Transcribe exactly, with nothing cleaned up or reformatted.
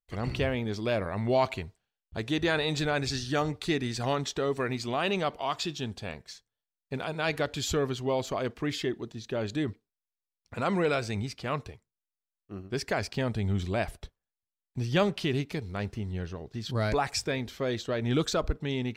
And I'm carrying this ladder. I'm walking. I get down to engine nine. There's this young kid. He's hunched over, and he's lining up oxygen tanks. And, and I got to serve as well, so I appreciate what these guys do. And I'm realizing he's counting. Mm-hmm. This guy's counting who's left. And the young kid, he could nineteen years old. He's right. black-stained face, right? And he looks up at me, and he